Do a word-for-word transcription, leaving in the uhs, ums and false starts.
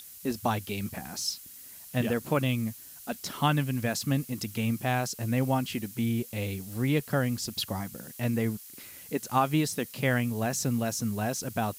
is buy Game Pass. And yeah. they're putting a ton of investment into Game Pass, and they want you to be a reoccurring subscriber. And they, it's obvious they're caring less and less and less about